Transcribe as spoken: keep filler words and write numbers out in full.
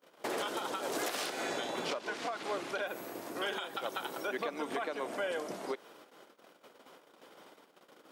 What the fuck was that? Really? That you was can move, you can move. Fail.